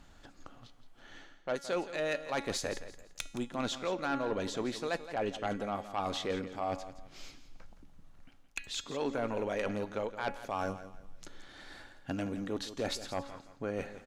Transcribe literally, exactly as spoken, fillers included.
Right, so uh, like I said, we're going to scroll down all the way. So we select GarageBand in our file sharing part. Scroll down all the way and we'll go add file. And then we can go to desktop where